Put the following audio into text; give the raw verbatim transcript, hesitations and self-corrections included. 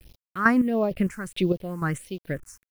I know I can trust you with all my secrets.